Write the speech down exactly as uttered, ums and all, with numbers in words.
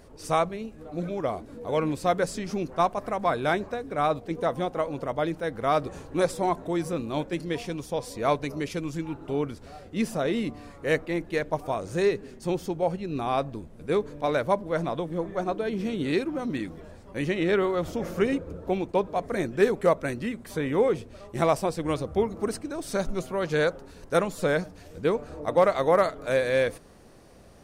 sabem murmurar. Agora não sabe é se juntar para trabalhar integrado, tem que haver um, tra- um trabalho integrado, não é só uma coisa não, tem que mexer no social, tem que mexer nos indutores. Isso aí, é quem que é para fazer, são subordinados, entendeu? Para levar para o governador, porque o governador é engenheiro, meu amigo. É engenheiro, eu, eu sofri como todo para aprender o que eu aprendi, o que sei hoje, em relação à segurança pública, por isso que deu certo meus projetos, deram certo, entendeu? Agora, agora é... é